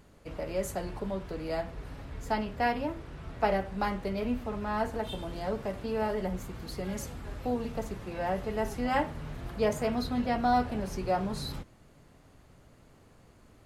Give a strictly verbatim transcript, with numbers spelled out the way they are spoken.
Secretaría de Salud como autoridad sanitaria para mantener informadas a la comunidad educativa de las instituciones públicas y privadas de la ciudad, y hacemos un llamado a que nos sigamos